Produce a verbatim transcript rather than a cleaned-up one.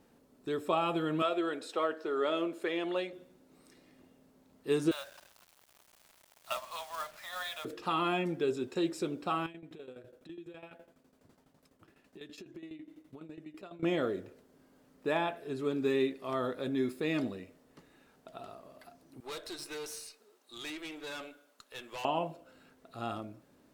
their father and mother and start their own family? Is it over a period of time? Does it take some time to do that? It should be when they become married. That is when they are a new family. Uh, what does this leaving them involve? Um,